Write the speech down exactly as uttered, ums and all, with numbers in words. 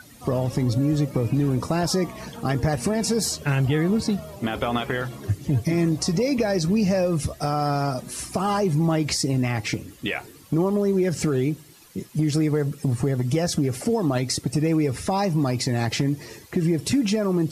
For all things music, both new and classic, I'm Pat Francis. I'm Gary Lucy. Matt Belknap here. And today, guys, we have uh, five mics in action. Yeah. Normally we have three. Usually if we have, if we have a guest, we have four mics. But today we have five mics in action because we have two gentlemen